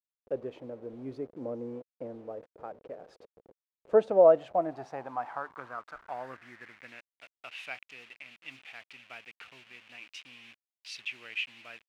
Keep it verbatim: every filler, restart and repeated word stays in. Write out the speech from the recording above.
edition of the Music, Money, and Life podcast. First of all, I just wanted to say that my heart goes out to all of you that have been affected and impacted by the covid nineteen situation, by